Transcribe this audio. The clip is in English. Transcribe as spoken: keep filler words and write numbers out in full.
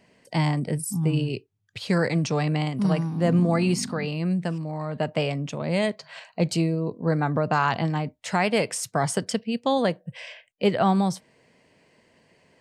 and it's mm. the pure enjoyment. Mm. Like the more you scream, the more that they enjoy it. I do remember that. And I try to express it to people. Like it almost